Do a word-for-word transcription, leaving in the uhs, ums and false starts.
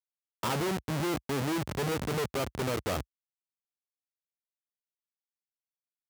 আদম নিজের বহু কোনো কোনো প্রার্থনার গান।